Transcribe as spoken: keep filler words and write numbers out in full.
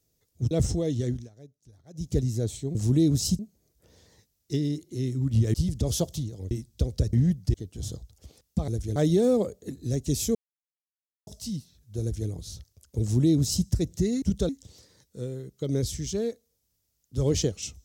où à la fois il y a eu la, la radicalisation, on voulait aussi, et, et où il y a eu d'en sortir, et tentatives de quelque sorte. Par la violence. Ailleurs, la question de sortie de la violence, qu'on voulait aussi traiter tout à euh, comme un sujet de recherche.